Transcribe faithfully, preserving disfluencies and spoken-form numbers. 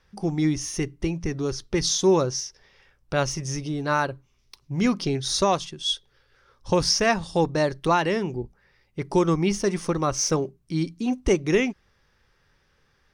cinco mil e setenta e duas pessoas para se designar mil e quinhentos sócios, José Roberto Arango, economista de formação e integrante